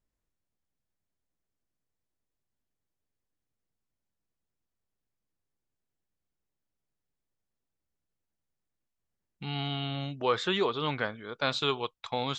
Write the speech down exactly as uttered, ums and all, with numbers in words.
嗯，我是有这种感觉，但是我同